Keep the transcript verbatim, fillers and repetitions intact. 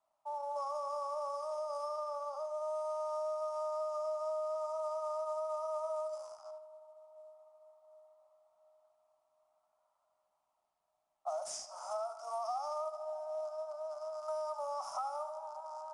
أشهد